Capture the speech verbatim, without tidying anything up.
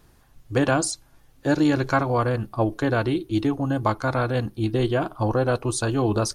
Beraz, Herri Elkargoaren aukerari hirigune bakarraren ideia aurreratu zaio udazkenean.